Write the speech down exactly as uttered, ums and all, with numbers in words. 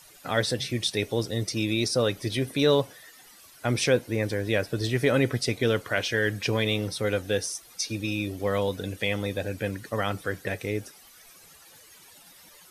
are such huge staples in T V. So like, did you feel, I'm sure the answer is yes, but did you feel any particular pressure joining sort of this T V world and family that had been around for decades?